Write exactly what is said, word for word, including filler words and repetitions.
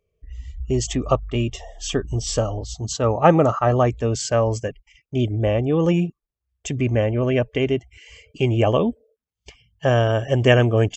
is to update certain cells. And so I'm going to highlight those cells that need manually to be manually updated in yellow. Uh, and then I'm going to